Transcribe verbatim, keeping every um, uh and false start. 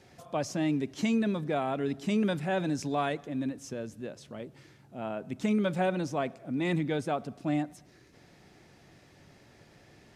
by saying the kingdom of God or the kingdom of heaven is like, and then it says this, right? Uh, the kingdom of heaven is like a man who goes out to plant